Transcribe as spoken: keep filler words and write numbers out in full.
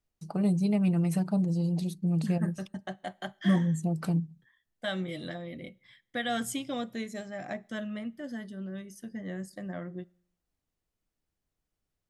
Con el cine a mí no me sacan de esos centros comerciales. No me sacan. También la veré. Pero sí, como te dice, o sea, actualmente, o sea, yo no he visto que haya estrenado Orgullo.